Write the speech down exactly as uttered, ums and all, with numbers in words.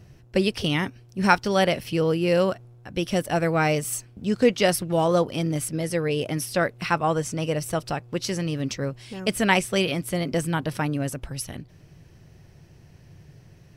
but you can't. You have to let it fuel you, because otherwise you could just wallow in this misery and start have all this negative self-talk, which isn't even true. No. It's an isolated incident. It does not define you as a person.